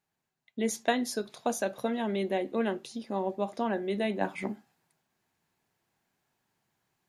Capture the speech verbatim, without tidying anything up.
L'Espagne s'octroie sa première médaille olympique en remportant la médaille d'argent.